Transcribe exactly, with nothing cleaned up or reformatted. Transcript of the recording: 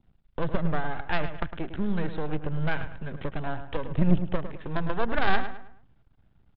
Och sen bara, nej fuck it, hon har ju sovit en nät nu klockan arton till nitton liksom. Man bara, vad bra.